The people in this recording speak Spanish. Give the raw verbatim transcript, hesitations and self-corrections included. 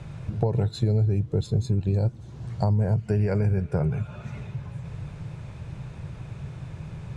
por reacciones de hipersensibilidad a materiales dentales.